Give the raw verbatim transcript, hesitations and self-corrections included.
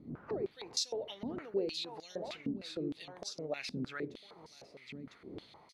Great. So along the way, you've learned some, some important lessons, right?